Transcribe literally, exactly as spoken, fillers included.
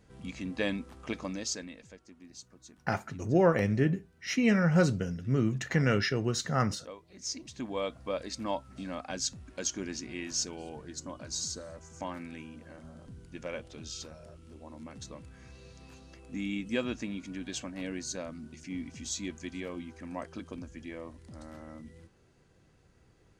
You can then click on this and it effectively this puts it... After the war ended, she and her husband moved to Kenosha, Wisconsin. So it seems to work, but it's not, you know, as as good as it is, or it's not as uh, finely uh, developed as uh, the one on Maxdon. The the other thing you can do this one here is um, if you if you see a video, you can right click on the video, um,